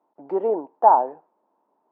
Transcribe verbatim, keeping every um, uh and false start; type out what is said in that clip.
grymtar,